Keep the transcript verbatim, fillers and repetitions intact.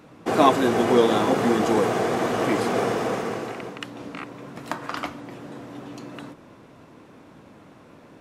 Confident in the wheel, and I hope you enjoy it. Peace.